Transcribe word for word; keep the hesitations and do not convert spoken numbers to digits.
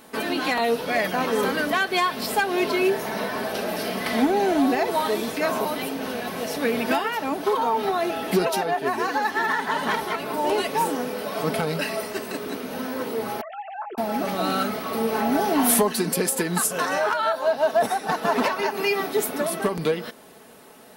There we go. Nadia, saúde. Mmm, that's delicious. That's really good. Oh, oh my God. You're joking. Okay. Frogs intestines. I can't even believe I've just done. What's the problem, Dee?